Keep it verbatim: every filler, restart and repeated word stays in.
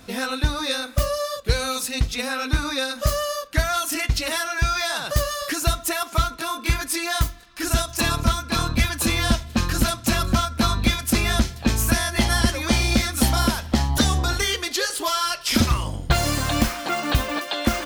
Hallelujah. Girls hit you, hallelujah. Girls hit you, hallelujah. Cause Uptown Funk don't give it to you. Cause Uptown Funk don't give it to you. Cause Uptown Funk don't give it to you. Saturday night we in the spot. Don't believe me, just watch. Come on.